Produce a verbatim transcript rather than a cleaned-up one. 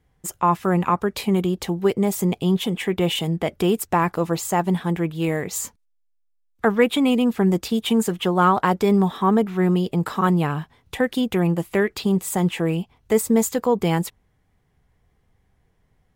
offer an opportunity to witness an ancient tradition that dates back over seven hundred years. Originating from the teachings of Jalal ad-Din Muhammad Rumi in Konya, Turkey during the thirteenth century, this mystical dance